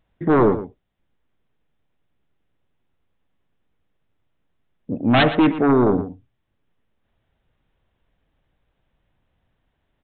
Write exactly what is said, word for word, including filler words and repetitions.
tipo, mais tipo,